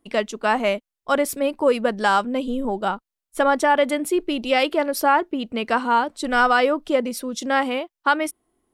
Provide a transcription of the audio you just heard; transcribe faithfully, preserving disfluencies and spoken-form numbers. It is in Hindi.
कर चुका है और इसमें कोई बदलाव नहीं होगा। समाचार एजेंसी पीटीआई के अनुसार पीठ ने कहा, चुनाव आयोग की अधिसूचना है, हम इस